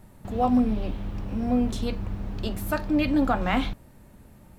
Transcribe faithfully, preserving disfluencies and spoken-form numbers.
กูว่ามึงมึงคิดอีกสักนิดนึงก่อนไหม